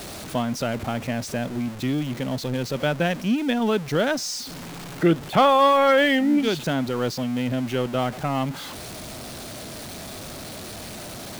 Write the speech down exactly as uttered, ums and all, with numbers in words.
Fineside Podcast that we do. You can also hit us up at that email address. Good times. Good times at wrestling mayhem joe dot com.